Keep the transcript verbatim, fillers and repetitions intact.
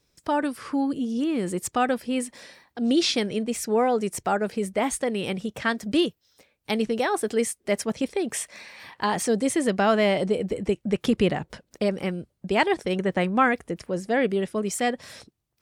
part of who he is. It's part of his mission in this world. It's part of his destiny, and he can't be anything else. At least that's what he thinks. Uh, so this is about the the, the, the keep it up. And, and the other thing that I marked that was very beautiful, you said,